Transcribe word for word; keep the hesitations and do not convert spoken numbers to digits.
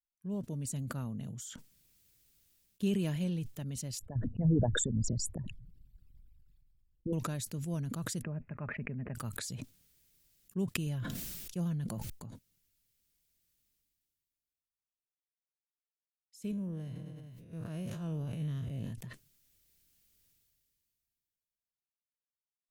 Luopumisen kauneus. Kirja hellittämisestä ja hyväksymisestä. Julkaistu vuonna kaksituhattakaksikymmentäkaksi. Lukija Johanna Kokko. Sinulle, joka ei halua enää elätä.